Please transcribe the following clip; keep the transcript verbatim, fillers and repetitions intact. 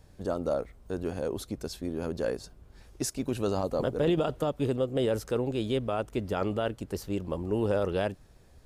जानदार जो है उसकी तस्वीर जो है जायज़ है। इसकी कुछ वजाहत आप? मैं पहली बात तो आपकी खिदमत में अर्ज़ करूँ कि ये बात कि जानदार की तस्वीर ममनू है और गैर